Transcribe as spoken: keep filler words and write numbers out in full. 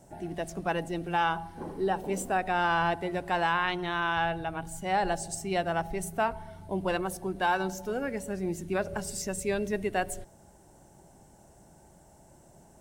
Activitats com, per exemple, la festa que té lloc cada any a la Mercè, a l'associat a la festa, on podem escoltar doncs, totes aquestes iniciatives, associacions i entitats